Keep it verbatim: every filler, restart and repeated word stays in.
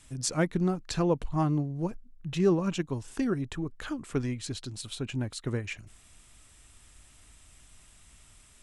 I could not tell upon what geological theory to account for the existence of such an excavation.